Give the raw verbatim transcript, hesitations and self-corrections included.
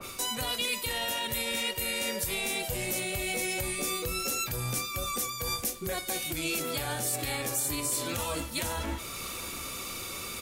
γλυκαίνει την ψυχή με παιχνίδια, σκέψεις, λόγια.